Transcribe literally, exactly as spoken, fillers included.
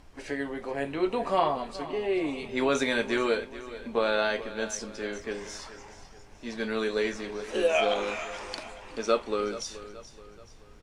we figured we'd go ahead and do a dual com, so yay. He wasn't going to do it, but I convinced him to because he's been really lazy with his, uh, his uploads.